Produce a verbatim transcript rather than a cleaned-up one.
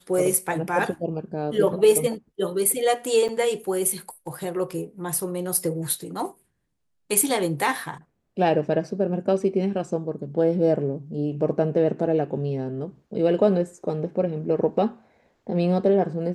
puedes Correcto, no es por palpar, supermercado, tienes los ves razón. en, los ves en la tienda y puedes escoger lo que más o menos te guste, ¿no? Esa es la ventaja. Claro, para supermercado sí tienes razón porque puedes verlo y importante ver para la comida, ¿no? Igual cuando es, cuando es, por ejemplo, ropa, también otra de las razones